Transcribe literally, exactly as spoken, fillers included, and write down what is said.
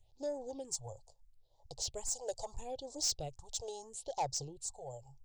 nor woman's work, expressing the comparative respect which means the absolute scorn.